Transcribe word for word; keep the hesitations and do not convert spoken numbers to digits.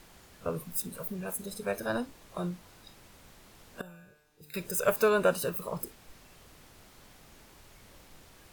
glaube ich, mit ziemlich offenem Herzen durch die Welt renne. Und äh, ich krieg des Öfteren dadurch einfach auch